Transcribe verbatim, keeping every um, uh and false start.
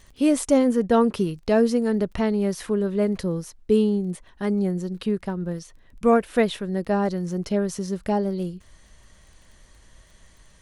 Here stands a donkey, dozing under panniers full of lentils, beans, onions and cucumbers, brought fresh from the gardens and terraces of Galilee.